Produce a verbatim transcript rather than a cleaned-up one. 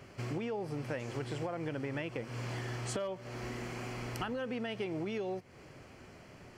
wheels and things, which is what I'm going to be making. So I'm going to be making wheels